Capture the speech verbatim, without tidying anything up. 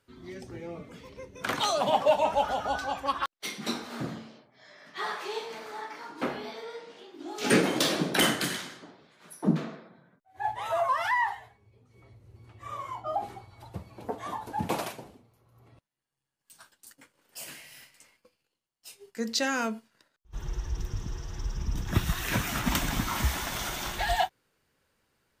Yes, they are. Oh. Good job.